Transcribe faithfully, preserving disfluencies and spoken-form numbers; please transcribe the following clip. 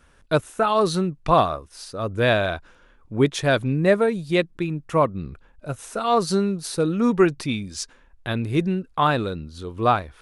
A thousand paths are there which have never yet been trodden, a thousand salubrities and hidden islands of life.